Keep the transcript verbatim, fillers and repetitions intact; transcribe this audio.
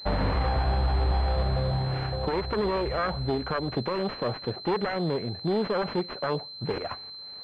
God eftermiddag og velkommen til dagens første deadline med en nyhedsoversigt og vejr.